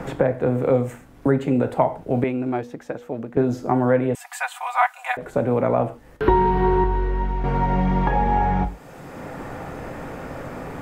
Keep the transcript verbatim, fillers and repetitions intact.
Aspect of, of reaching the top or being the most successful, because I'm already as successful as I can get because I do what I love.